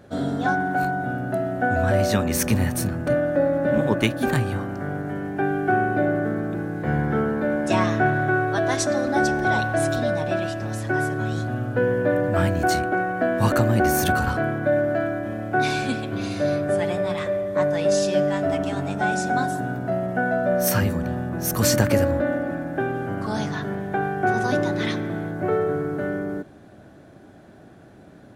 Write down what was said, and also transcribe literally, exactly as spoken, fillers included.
いいよ。お前以上に好きなやつなんてもうできないよ。じゃあ私と同じくらい好きになれる人を探せばいい。毎日お墓参りするからそれならあといっしゅうかんだけお願いします。最後に少しだけでも声が届いたなら。